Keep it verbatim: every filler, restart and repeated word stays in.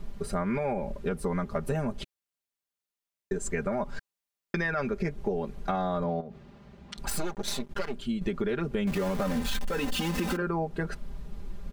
さんのやつをなんか全話聞いてですけれどもね、なんか結構あのすごくしっかり聞いてくれる、勉強のためにしっかり聞いてくれるお客